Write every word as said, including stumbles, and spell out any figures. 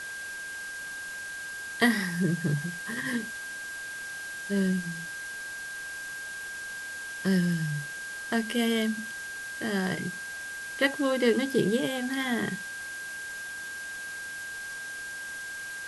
Ừ. Ừ. Ok em. Rồi, rất vui được nói chuyện với em ha.